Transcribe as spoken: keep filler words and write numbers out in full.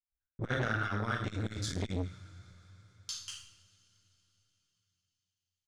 Weather na one degree today.